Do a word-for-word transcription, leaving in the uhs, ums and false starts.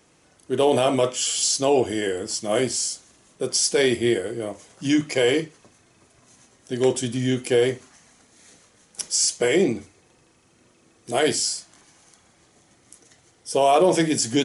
We don't have much snow here. It's nice. Let's stay here. You know, U K. They go to the U K. Spain. Nice. So I don't think it's good